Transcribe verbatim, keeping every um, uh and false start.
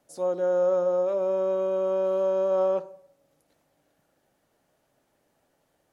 الصلاة